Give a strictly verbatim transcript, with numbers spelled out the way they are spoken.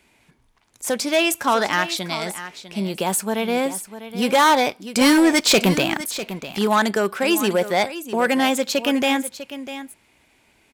So today's call so to action call is, to action can you guess what it is? What it you is? got it. You Do got the chicken Do dance. The chicken dance. If you want to go crazy with go it, crazy organize, with a, chicken organize a chicken dance.